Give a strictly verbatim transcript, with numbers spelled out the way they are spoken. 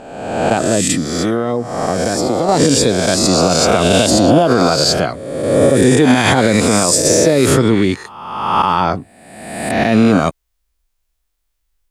That led zero. Our besties, I'm not going to say the besties let us down. The besties never let us down. But they did not have anything else to say for the week. Uh, and, you know.